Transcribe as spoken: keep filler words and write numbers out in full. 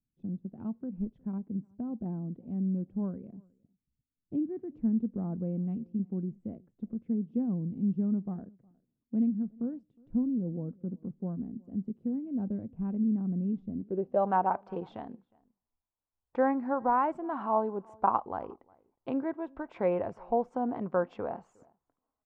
with Alfred Hitchcock in Spellbound and Notorious. Ingrid returned to Broadway in nineteen forty-six to portray Joan in Joan of Arc, winning her first Tony Award for the performance and securing another Academy nomination for the film adaptation. During her rise in the Hollywood spotlight, Ingrid was portrayed as wholesome and virtuous.